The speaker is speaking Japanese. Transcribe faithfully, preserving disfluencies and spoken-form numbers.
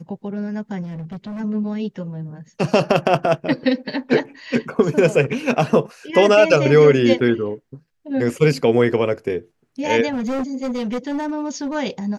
心の中にあるベトナムもいいと思います。ごめんなさい。あの、東南アジアの料理というと、それしか思い浮かばなくて。いや、でも全然全然、ベトナムもすごい、あの、